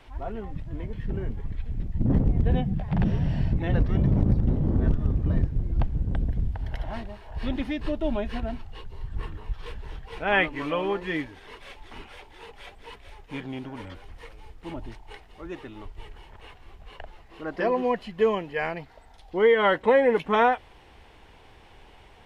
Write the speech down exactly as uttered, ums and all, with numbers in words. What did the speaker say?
Lalu make it fluent. Then twenty feet. Twenty feet go to my seven. Thank you, Lord Jesus. You need to do it. Tell them what you're doing, Johnny. We are cleaning the pipe.